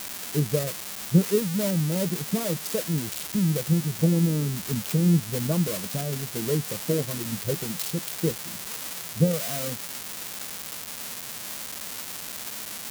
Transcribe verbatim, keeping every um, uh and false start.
is that there is no magic. It's not like setting your speed. I can't just go in there and, and change the number of it. It's not like just a race to four hundred and type in six fifty. There are